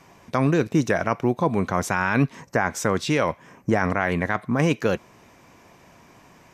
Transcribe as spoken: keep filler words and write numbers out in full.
ต้องเลือกที่จะรับรู้ข้อมูลข่าวสารจากโซเชียลอย่างไรนะครับไม่ให้เกิด